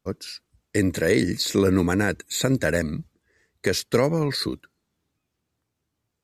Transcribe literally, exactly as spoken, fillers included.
Entre ells l'anomenat Santarém, que es troba al sud.